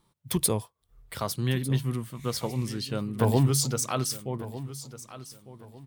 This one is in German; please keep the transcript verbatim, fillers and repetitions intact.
Tut's auch. Krass, mir, mich würde das verunsichern. Warum wirst du das alles vorgeben? Warum wirst du das alles vorgeben?